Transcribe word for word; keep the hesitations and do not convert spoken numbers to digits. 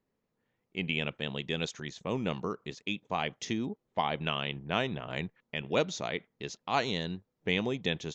Indiana Family Dentistry's phone number is eight five two, five nine nine nine and website is I N family dentist